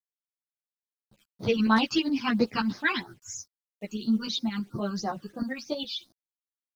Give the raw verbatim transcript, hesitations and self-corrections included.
They might even have become friends, but the Englishman closed out the conversation.